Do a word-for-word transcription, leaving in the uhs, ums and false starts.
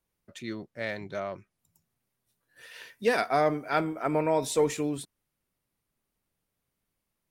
to you and um yeah um I'm I'm on all the socials.